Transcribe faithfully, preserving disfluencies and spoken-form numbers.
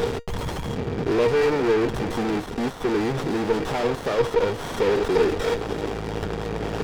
Levering Road continues easterly, leaving town south of Salt Lake.